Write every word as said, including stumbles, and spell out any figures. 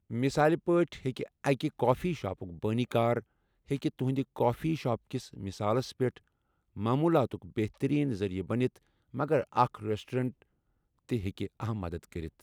مثال پٲٹھۍ ہٮ۪کہِ اَکہِ کافی شاپُک بٲنی کار ہٮ۪کہِ تُہنٛدِ کافی شاپ کِس مثالَس پٮ۪ٹھ معلوٗماتُک بہتریٖن ذٔریعہٕ بٔنِتھ، مگر اکھ ریسٹوریٹر تہِ ہٮ۪کہِ اَہَم مدد کٔرِتھ۔